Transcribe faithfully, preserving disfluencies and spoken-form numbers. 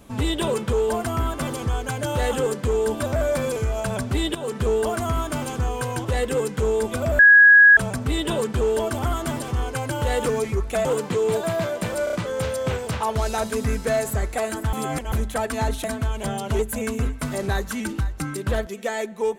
Didodo, Dedodo, Didodo, Dedodo, Didodo, Dedo, you can do. I wanna be the best I can be. You try me, I shine. eighty energy, they drive the guy go